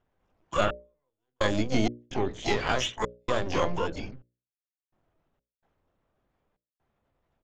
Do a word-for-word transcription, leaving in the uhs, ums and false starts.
در لیگ ترکیه هشت بازی انجام دادیم.